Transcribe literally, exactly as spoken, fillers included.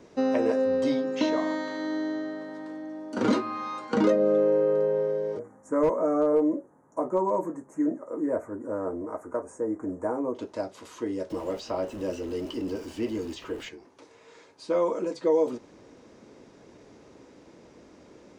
en een D sharp. So um, I'll go over the tune. Oh, yeah, for, um, I forgot to say you can download the tab for free at my website. There's a link in the video description. So let's go over.